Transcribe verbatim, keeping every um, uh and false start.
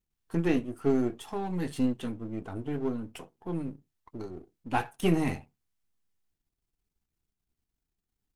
근데 이게 그 처음에 진입장벽이 남들보다는 조금 그 낮긴 해.